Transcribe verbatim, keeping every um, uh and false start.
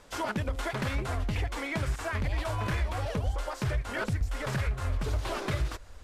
Drug didn't affect me, kept me in the sack. And you don't feel, so I stay music's the escape. To the front end,